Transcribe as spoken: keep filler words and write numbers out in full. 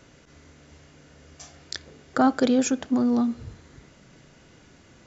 как режут мыло